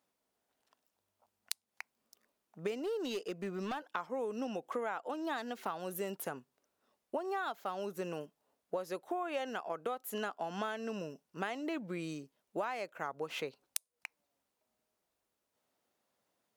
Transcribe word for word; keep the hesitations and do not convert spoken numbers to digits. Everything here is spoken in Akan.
Benin yɛ abibiman ahorow no mu kor a onyaa ne fahodzi ntsɛm. Wonyaa fahodzi no, wɔdze koroyɛ na ɔdɔ tsenaa ɔman no mu ma ndɛ ber yi wɔayɛ krabɔhwɛ.